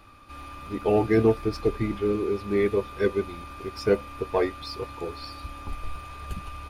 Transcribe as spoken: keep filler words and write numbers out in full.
The organ of this cathedral is made of ebony, except the pipes, of course.